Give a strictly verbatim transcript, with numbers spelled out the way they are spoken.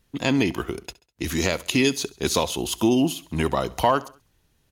and neighborhood. If you have kids, it's also schools, nearby parks,